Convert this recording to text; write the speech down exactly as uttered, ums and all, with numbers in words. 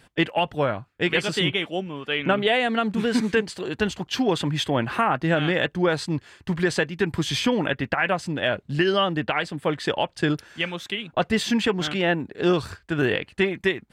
et oprør. Ikke? Altså, det ikke er i rummet. Det er en... Nå, men ja, ja, men du ved sådan, den, stru- den struktur, som historien har, det her ja. med, at du er sådan, du bliver sat i den position, at det er dig, der sådan er lederen, det er dig, som folk ser op til. Ja, måske. Og det synes jeg måske ja. er en... Øh, det ved jeg ikke. Det, det,